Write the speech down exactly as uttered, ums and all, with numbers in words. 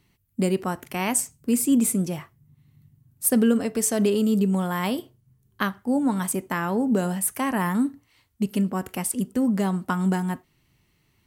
dari podcast Puisi di Senja. Sebelum episode ini dimulai, aku mau ngasih tahu bahwa sekarang bikin podcast itu gampang banget.